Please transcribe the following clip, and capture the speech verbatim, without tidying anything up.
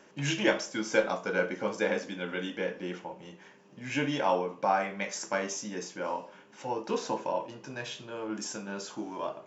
usually I'm still sad after that because that has been a really bad day for me. Usually I will buy McSpicy as well. For those of our international listeners who are